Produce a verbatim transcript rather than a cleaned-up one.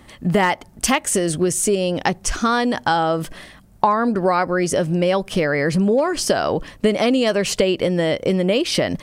that Texas was seeing a ton of armed robberies of mail carriers, more so than any other state in the in the nation.